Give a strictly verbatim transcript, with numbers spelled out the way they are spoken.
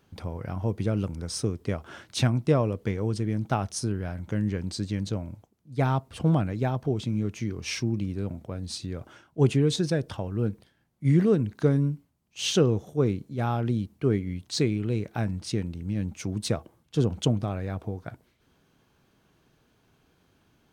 头，然后比较冷的色调，强调了北欧这边大自然跟人之间这种压充满了压迫性又具有疏离的这种关系、哦、我觉得是在讨论舆论跟社会压力对于这一类案件里面主角这种重大的压迫感。